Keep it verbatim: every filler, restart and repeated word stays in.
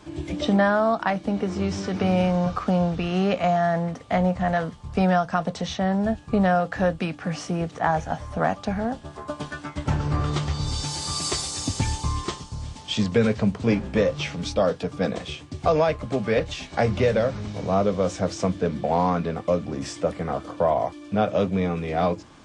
Janelle, I think, is used to being queen bee, and any kind of female competition, you know, could be perceived as a threat to her. She's been a complete bitch from start to finish. A likable bitch. I get her. A lot of us have something blonde and ugly stuck in our craw. Not ugly on the outside.